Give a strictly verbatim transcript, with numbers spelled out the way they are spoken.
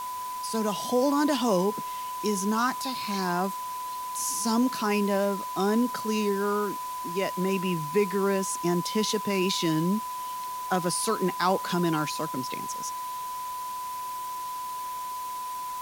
So to hold on to hope is not to have some kind of unclear yet maybe vigorous anticipation of a certain outcome in our circumstances.